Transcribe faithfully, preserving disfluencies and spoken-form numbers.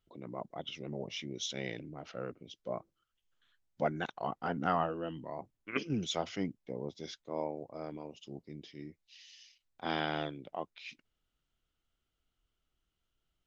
talking about. I just remember what she was saying, my therapist. But but now I now I remember. So I think there was this girl um I was talking to, and I